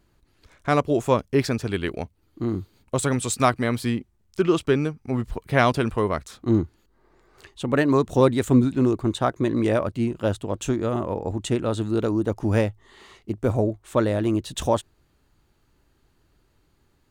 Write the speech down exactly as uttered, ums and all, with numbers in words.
Han har brug for x antal elever. Mm. Og så kan man så snakke med ham og sige, det lyder spændende, må vi pr- kan jeg aftale en prøvevagt. Mm. Så på den måde prøver de at formidle noget kontakt mellem jer og de restauratører og, og hoteller og så videre derude, der kunne have et behov for lærlinge til trods.